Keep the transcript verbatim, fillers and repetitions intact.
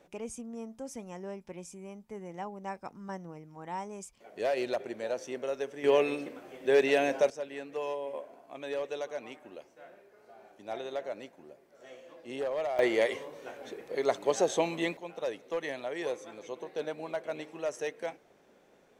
Crecimiento, señaló el presidente de la U N A C, Manuel Morales. Ya, y las primeras siembras de frijol deberían estar saliendo a mediados de la canícula, finales de la canícula. Y ahora ahí, ahí, las cosas son bien contradictorias en la vida. Si nosotros tenemos una canícula seca,